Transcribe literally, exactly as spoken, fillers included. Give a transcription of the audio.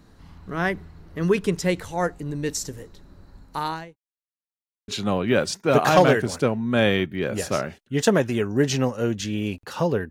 right? And we can take heart in the midst of it. I original, yes. The, the iMac is one. Still made. Yes, yes, sorry. You're talking about the original O G colored